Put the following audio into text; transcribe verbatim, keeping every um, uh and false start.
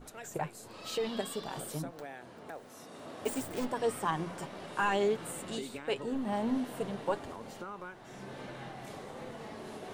Ja, schön, dass Sie da sind. Es ist interessant, als ich bei Ihnen für den Podcast